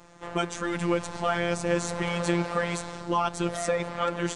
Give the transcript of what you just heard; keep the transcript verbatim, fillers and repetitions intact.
But true to its class, as speeds increase, lots of safe understanding